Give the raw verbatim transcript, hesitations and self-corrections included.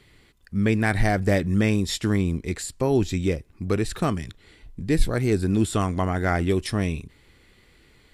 may not have that mainstream exposure yet, but it's coming. This right here is a new song by my guy Yo Train.